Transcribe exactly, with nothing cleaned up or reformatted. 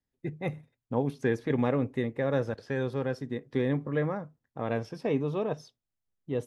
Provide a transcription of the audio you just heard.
No, ustedes firmaron, tienen que abrazarse dos horas. Si tie- tienen un problema, abrácense ahí dos horas. Y ya